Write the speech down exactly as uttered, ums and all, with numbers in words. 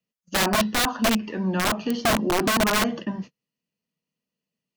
Sandsbach liegt im nördlichen Odenwald im